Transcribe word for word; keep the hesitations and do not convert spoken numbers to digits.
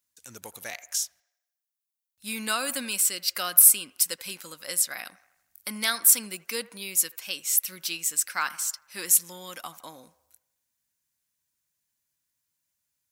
in the book of Acts. You know the message God sent to the people of Israel, announcing the good news of peace through Jesus Christ, who is Lord of all.